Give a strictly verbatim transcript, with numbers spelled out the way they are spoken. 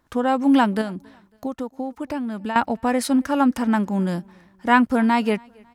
डक्टरा बुंलांदों, गथ'खौ फोथांनोब्ला अपारेसन खालामथारनांगौनो, रांफोर नागिर।